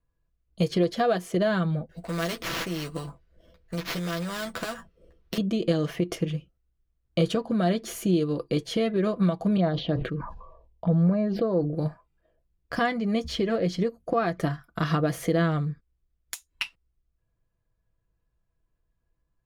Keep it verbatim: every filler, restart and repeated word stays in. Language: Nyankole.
Ekiro ky'abasiramu okumara ekisiibo nikimanywa nka Eid el-Fitr, eky'okumara ekisiibo eky'ebiro makumi ashatu omu mwezi ogwo, kandi n'ekiro ekirikukwata aha basiramu.